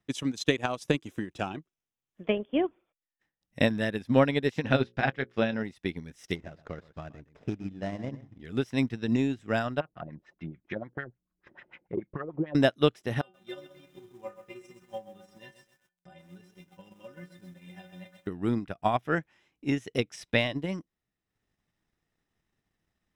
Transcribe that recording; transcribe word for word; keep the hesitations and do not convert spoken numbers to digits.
It's from the State House. Thank you for your time. Thank you. And that is Morning Edition host Patrick Flannery speaking with State House correspondent Katie Lannon. You're listening to the News Roundup. I'm Steve Junker. A program that looks to help young people who are facing homelessness by enlisting homeowners who may have an extra room to offer is expanding.